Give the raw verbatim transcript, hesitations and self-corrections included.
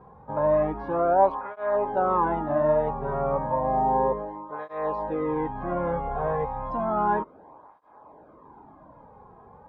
makes us crave thine aid the more. Blessed prove a time